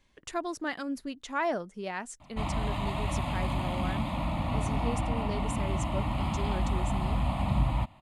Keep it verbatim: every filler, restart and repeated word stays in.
"What troubles my own sweet child?" he asked, in a tone of mingled surprise and alarm, as he hastily laid aside his book and drew her to his knee.